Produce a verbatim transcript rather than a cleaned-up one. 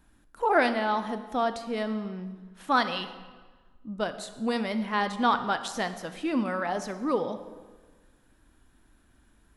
Coronel had thought him funny, but women had not much sense of humor as a rule.